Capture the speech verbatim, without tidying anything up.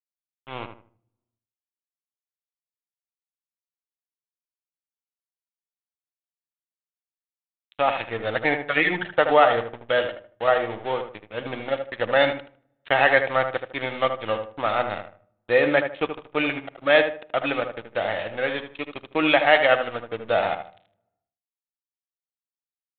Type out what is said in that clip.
مم. صح كده، لكن التغيير محتاج وعي، خد بالك، وعي وجهد في علم النفس كمان. في حاجة اسمها التفكير النقدي لو تسمع عنها، ده انك تشك في كل المعلومات قبل ما تصدقها، يعني لازم تشك في كل حاجة قبل ما تصدقها.